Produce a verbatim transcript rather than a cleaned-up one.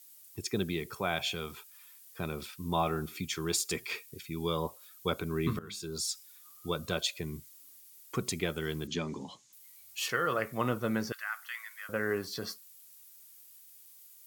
it's going to be a clash of kind of modern futuristic, if you will, weaponry mm-hmm. versus what Dutch can put together in the jungle. Sure. Like one of them is adapting and the other is just